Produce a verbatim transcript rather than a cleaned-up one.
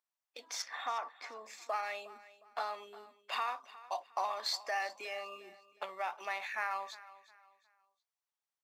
It's hard to find um park or, or stadium around my house.